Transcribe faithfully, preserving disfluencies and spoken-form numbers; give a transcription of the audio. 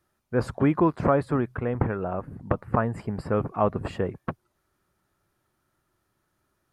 The squiggle tries to reclaim her love, but finds himself out of shape.